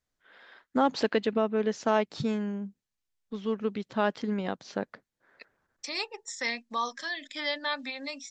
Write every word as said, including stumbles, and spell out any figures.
Ne yapsak acaba, böyle sakin, huzurlu bir tatil mi yapsak? Şeye gitsek, Balkan ülkelerinden birine